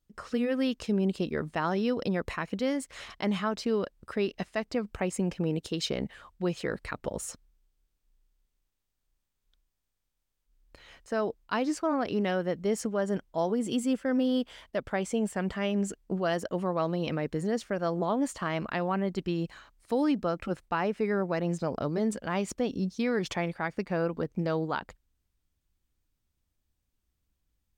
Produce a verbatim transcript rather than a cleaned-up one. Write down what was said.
clearly communicate your value in your packages and how to create effective pricing communication with your couples. So I just want to let you know that this wasn't always easy for me, that pricing sometimes was overwhelming in my business. For the longest time, I wanted to be fully booked with five-figure weddings and elopements, and I spent years trying to crack the code with no luck.